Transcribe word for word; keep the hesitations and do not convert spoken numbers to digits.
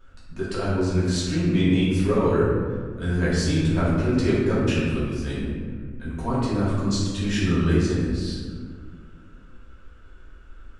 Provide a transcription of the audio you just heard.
that I was an extremely neat thrower, and that I seemed to have plenty of gumption for the thing, and quite enough constitutional laziness.